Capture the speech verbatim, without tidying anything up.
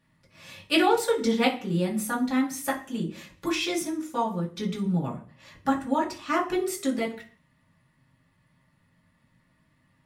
It also directly and sometimes subtly pushes him forward to do more. But what happens to that